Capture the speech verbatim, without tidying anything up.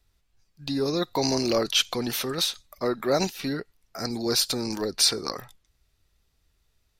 The other common large conifers are grand fir and western red cedar.